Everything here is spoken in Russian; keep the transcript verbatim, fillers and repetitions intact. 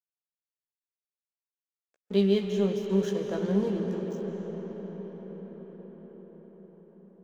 Привет, Джой. Слушай, давно не виделись.